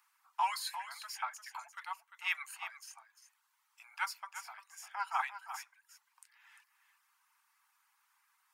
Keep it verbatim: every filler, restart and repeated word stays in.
Ausführen, das heißt, die Gruppe darf ebenfalls in das Verzeichnis hereinwechseln.